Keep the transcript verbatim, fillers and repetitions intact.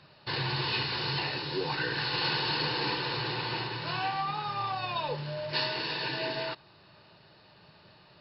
Add water.